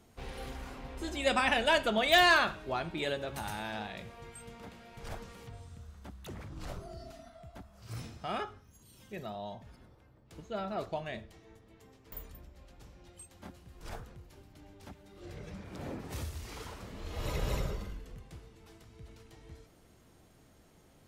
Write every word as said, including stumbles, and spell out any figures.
自己的牌很烂怎么样？玩别人的牌。啊？电脑、哦？不是啊，它有框哎、欸。